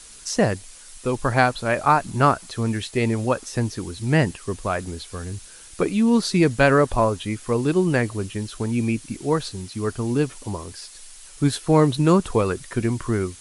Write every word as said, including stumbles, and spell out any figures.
said, though perhaps I ought not to understand in what sense it was meant," replied Miss Vernon. "But you will see a better apology for a little negligence when you meet the Orsons you are to live amongst, whose forms no toilet could improve.